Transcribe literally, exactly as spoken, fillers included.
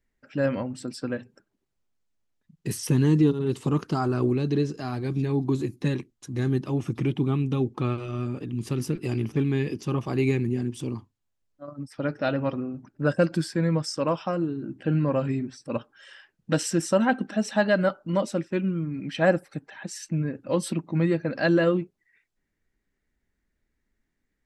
افلام او مسلسلات. السنة دي اتفرجت على ولاد رزق، عجبني أوي الجزء التالت، جامد أوي، فكرته جامدة، وكالمسلسل يعني الفيلم اتصرف عليه جامد يعني بصراحة. آه، انا اتفرجت عليه برضه، كنت دخلته السينما الصراحة، الفيلم رهيب الصراحة. بس الصراحة كنت حاسس حاجة نا- ناقصة الفيلم، مش عارف، كنت حاسس ان عنصر الكوميديا كان قل قوي.